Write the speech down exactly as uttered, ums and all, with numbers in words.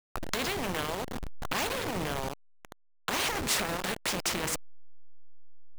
They didn't know. I didn't know. I had childhood P T S D.